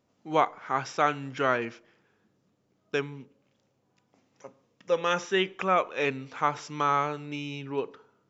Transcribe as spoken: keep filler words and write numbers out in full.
Wak Hassan Drive Temasek Club and Tasmania Road